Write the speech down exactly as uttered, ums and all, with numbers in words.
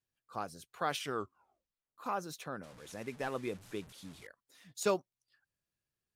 causes pressure, causes turnovers. And I think that'll be a big key here. So